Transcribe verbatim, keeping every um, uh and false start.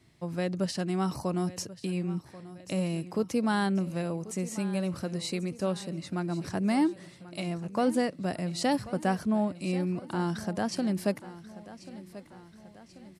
עובד בשנים האחרונות עם קוטימן, והוא הוציא סינגלים חדשים איתו שנשמע גם אחד מהם, וכל זה בהמשך פתחנו עם החדש של אינפקט